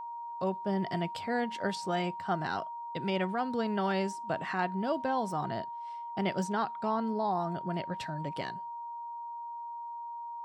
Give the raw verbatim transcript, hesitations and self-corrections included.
open and a carriage or sleigh come out. It made a rumbling noise, but had no bells on it, and it was not gone long when it returned again.